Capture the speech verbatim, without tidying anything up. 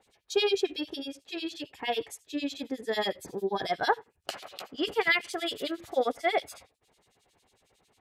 juicy bickies, juicy cakes, juicy desserts, whatever, you can actually import it